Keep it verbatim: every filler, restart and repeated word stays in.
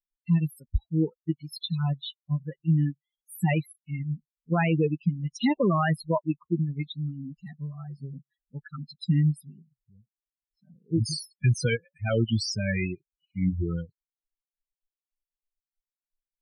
how to support the discharge of it in a safe and way where we can metabolise what we couldn't originally metabolise or, or come to terms with. Yeah. So it was, and so how would you say you were